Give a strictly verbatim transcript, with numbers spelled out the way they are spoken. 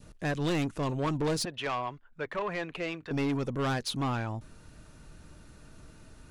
At length, on one blessed jom, the Kohen came to me with a bright smile.